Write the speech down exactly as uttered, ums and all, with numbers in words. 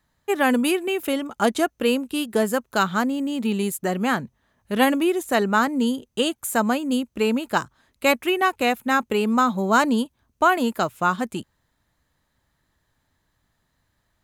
રણબીરની film અજબ પ્રેમ કી ગઝબ કહાનીની release દરમિયાન રણબીર સલમાનની એક સમયની પ્રેમિકા કેટરીના કૈફના પ્રેમમાં હોવાની પણ એક અફવા હતી.